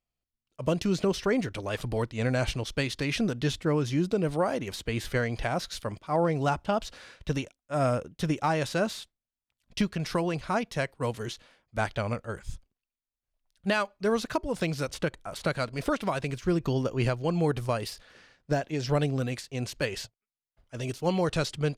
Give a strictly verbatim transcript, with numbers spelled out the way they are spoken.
Ubuntu is no stranger to life aboard the International Space Station. The distro is used in a variety of spacefaring tasks, from powering laptops to the uh, to the I S S to controlling high-tech rovers back down on Earth. Now, there was a couple of things that stuck uh, stuck out to me. First of all, I think it's really cool that we have one more device that is running Linux in space. I think it's one more testament